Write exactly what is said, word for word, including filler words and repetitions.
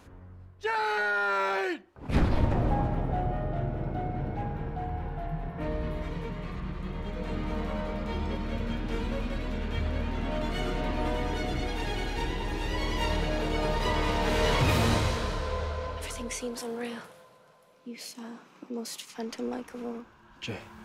Jane! Everything seems unreal. You, sir, are most phantom-like of all. Jane.